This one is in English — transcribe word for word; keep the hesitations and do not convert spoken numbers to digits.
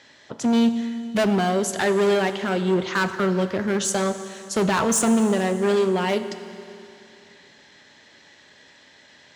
To me the most. I really like how you would have her look at herself. So that was something that I really liked.